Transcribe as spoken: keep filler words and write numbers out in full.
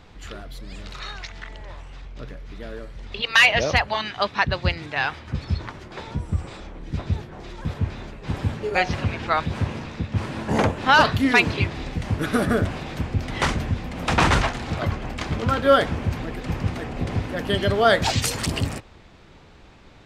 traps near him. Okay, you gotta go. He might have yep. set one up at the window. Where's it coming from? Oh, you. Thank you. What am I doing? I can't get away.